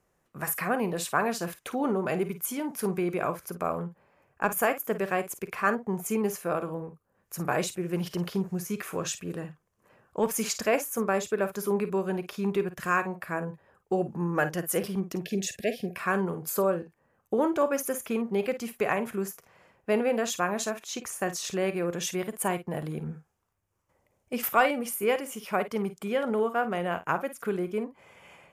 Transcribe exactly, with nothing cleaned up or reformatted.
Was kann man in der Schwangerschaft tun, um eine Beziehung zum Baby aufzubauen? Abseits der bereits bekannten Sinnesförderung, zum Beispiel wenn ich dem Kind Musik vorspiele. Ob sich Stress zum Beispiel auf das ungeborene Kind übertragen kann, ob man tatsächlich mit dem Kind sprechen kann und soll und ob es das Kind negativ beeinflusst, wenn wir in der Schwangerschaft Schicksalsschläge oder schwere Zeiten erleben. Ich freue mich sehr, dass ich heute mit dir, Nora, meiner Arbeitskollegin,